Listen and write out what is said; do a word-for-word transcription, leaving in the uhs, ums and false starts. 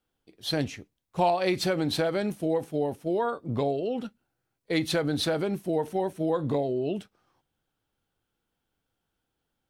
sent you. Call eight seven seven, four four four, GOLD, eight seven seven, four four four, GOLD.